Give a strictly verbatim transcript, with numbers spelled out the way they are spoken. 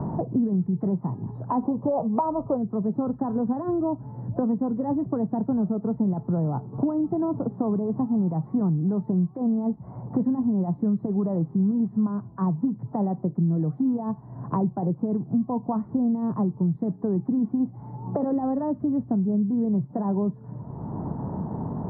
y veintitrés años. Así que vamos con el profesor Carlos Arango. Profesor, gracias por estar con nosotros en la prueba. Cuéntenos sobre esa generación, los centennials, que es una generación segura de sí misma, adicta a la tecnología, al parecer un poco ajena al concepto de crisis, pero la verdad es que ellos también viven estragos